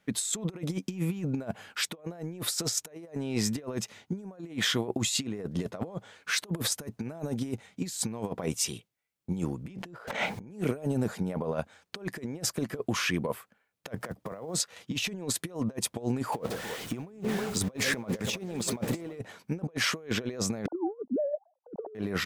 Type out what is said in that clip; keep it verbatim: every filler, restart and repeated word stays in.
судороги, и видно, что она не в состоянии сделать ни малейшего усилия для того, чтобы встать на ноги и снова пойти. Ни убитых, ни раненых не было, только несколько ушибов, так как паровоз еще не успел дать полный ход, и мы с большим огорчением смотрели на большое железное